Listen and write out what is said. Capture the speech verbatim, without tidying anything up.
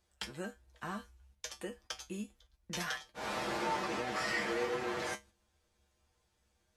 V A T I dan.